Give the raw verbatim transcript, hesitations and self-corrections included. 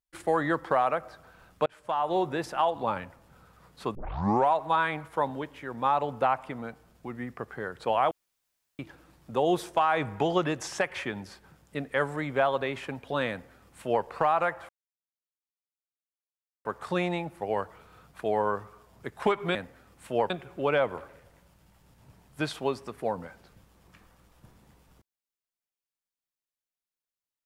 for your product, but follow this outline. So the outline from which your model document would be prepared. So I will see those five bulleted sections in every validation plan for product, for cleaning, for, for equipment, for whatever. This was the format.